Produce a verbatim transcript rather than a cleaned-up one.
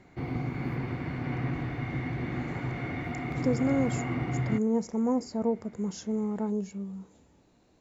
ты знаешь что у меня сломался ропот машину оранжевую